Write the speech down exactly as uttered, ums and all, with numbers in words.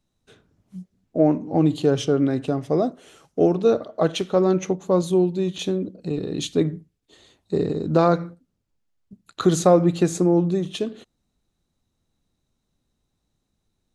on on iki yaşlarındayken falan. Orada açık alan çok fazla olduğu için e, işte e, daha kırsal bir kesim olduğu için